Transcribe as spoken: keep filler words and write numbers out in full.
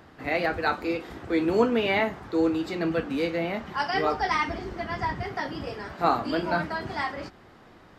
है या फिर आपके कोई नोन में है तो नीचे नंबर दिए गए हैं। अगर वो कोलैबोरेशन करना चाहते हैं तभी देना। हाँ, वरना